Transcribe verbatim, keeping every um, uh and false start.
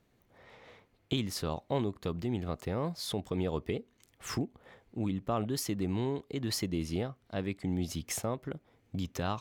Et il sort en octobre deux mille vingt et un son premier E P, Fou, où il parle de ses démons et de ses désirs, avec une musique simple, guitare,